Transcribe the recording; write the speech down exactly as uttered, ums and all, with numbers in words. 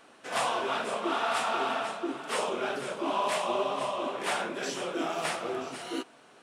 دولت من دولت پاینده شدم.